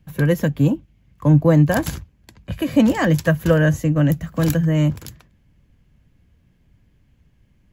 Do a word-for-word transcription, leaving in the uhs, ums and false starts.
flores aquí con cuentas. Es que es genial esta flor así con estas cuentas de